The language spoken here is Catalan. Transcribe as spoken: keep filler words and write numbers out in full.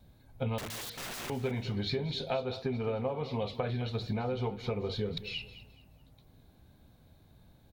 En els que resulten insuficients, ha d'estendre de noves en les pàgines destinades a observacions.